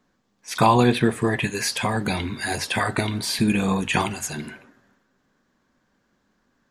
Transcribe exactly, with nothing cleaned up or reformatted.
Scholars refer to this Targum as Targum Pseudo-Jonathan.